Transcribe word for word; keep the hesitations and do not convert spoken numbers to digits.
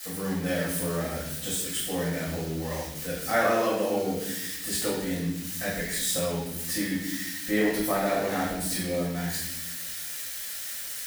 of room there for uh, just exploring that whole world. That I, I love the whole dystopian epics, so to be able to find out what happens to uh, Max